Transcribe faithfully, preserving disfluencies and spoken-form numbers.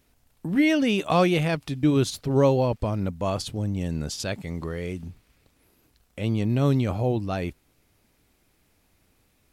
really all you have to do is throw up on the bus when you're in the second grade and you've known your whole life